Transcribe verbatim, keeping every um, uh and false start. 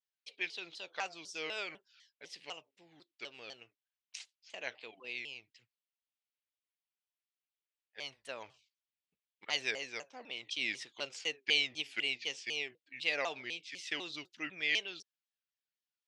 pensou na sua casa usando. Aí você fala, puta, mano, será que eu entro? Então, mas é exatamente isso. Quando você tem de frente assim, geralmente você usufrui menos